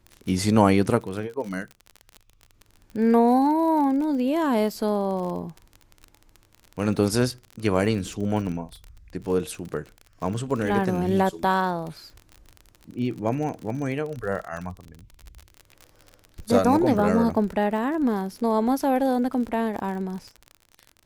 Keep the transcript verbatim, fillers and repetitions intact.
¿Y si no hay otra cosa que comer? No, no digas eso. Bueno, entonces llevar insumos nomás, tipo del súper. Vamos a suponer que Claro, tenés insumos. enlatados. Y vamos, vamos a ir a comprar armas también. O ¿De sea, no dónde comprar, vamos a ¿verdad? comprar armas? No vamos a saber de dónde comprar armas.